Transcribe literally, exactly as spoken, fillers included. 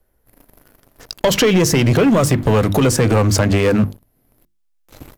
ஆஸ்திரேலிய செய்திகள் வாசிப்பவர் குலசேகரம் சஞ்சயன்.